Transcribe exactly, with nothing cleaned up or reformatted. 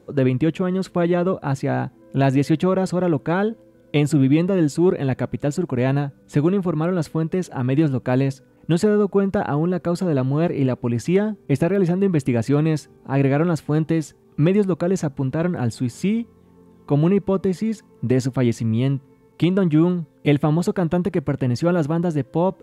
de veintiocho años fue hallado hacia las dieciocho horas hora local en su vivienda del sur en la capital surcoreana. Según informaron las fuentes a medios locales, no se ha dado cuenta aún la causa de la muerte y la policía está realizando investigaciones, agregaron las fuentes. Medios locales apuntaron al suicidio como una hipótesis de su fallecimiento. Kim Do-young, el famoso cantante que perteneció a las bandas de pop